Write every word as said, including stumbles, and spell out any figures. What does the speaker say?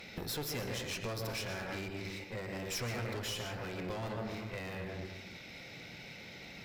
szociális és gazdasági sajátosságaiban